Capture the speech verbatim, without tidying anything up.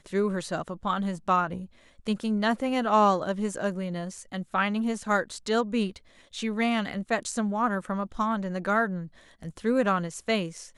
threw herself upon his body. Thinking nothing at all of his ugliness, and finding his heart still beat, she ran and fetched some water from a pond in the garden, and threw it on his face.